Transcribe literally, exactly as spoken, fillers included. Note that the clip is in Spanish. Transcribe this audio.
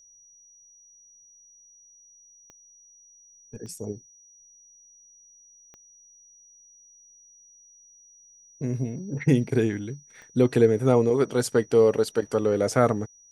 Está bien. Ujú. Increíble. Lo que le meten a uno respecto, respecto a lo de las armas.